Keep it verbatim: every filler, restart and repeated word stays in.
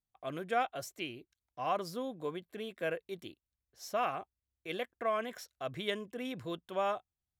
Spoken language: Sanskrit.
अनुजा अस्ति आर्ज़ू गोवित्रीकर् इति, सा इलेक्ट्रानिक्स् अभियन्त्री भूत्वा